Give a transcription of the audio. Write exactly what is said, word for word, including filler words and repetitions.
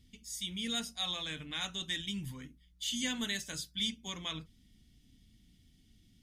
similas al la lernado de lingvoj, ĉiam restas pli por mal